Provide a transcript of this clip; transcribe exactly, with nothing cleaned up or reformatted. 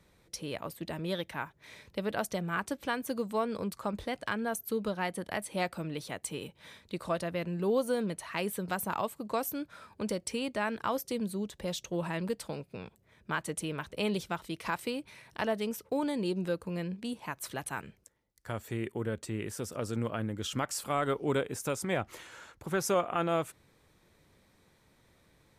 Tee aus Südamerika. Der wird aus der Mate-Pflanze gewonnen und komplett anders zubereitet als herkömmlicher Tee. Die Kräuter werden lose mit heißem Wasser aufgegossen und der Tee dann aus dem Sud per Strohhalm getrunken. Mate-Tee macht ähnlich wach wie Kaffee, allerdings ohne Nebenwirkungen wie Herzflattern. Kaffee oder Tee, ist das also nur eine Geschmacksfrage oder ist das mehr? Professor Anna